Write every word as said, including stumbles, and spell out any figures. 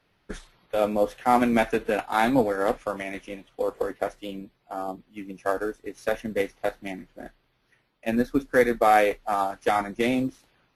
The most common method that I'm aware of for managing exploratory testing um, using charters is session-based test management. And this was created by uh, John and James